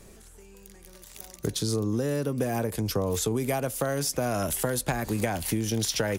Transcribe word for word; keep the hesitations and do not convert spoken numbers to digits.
which is a little bit out of control. So we got a first uh, first pack. We got Fusion Strike